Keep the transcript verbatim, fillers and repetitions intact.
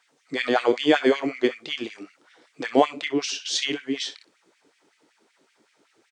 Genealogia deorum gentilium, de Montibus Silvis